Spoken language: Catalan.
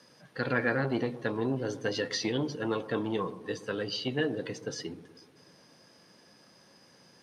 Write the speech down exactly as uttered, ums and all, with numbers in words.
Carregarà directament les dejeccions en el camió des de l'eixida d'aquestes cintes.